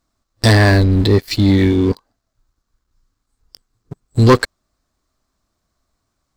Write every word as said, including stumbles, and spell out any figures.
And if you look